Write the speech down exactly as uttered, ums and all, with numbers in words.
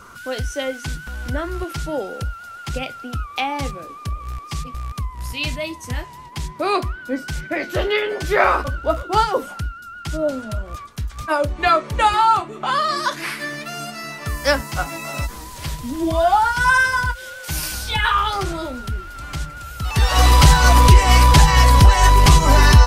Well, it says number four, get the aeroplanes. See you later. Oh, it's, it's a ninja! Whoa! Whoa. Oh. Oh, no, no! Ah. Uh, uh, what? Show!